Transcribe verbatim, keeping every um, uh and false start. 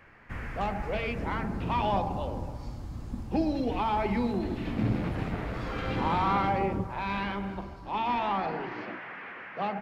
The great and powerful. Who are you? I am Oz. The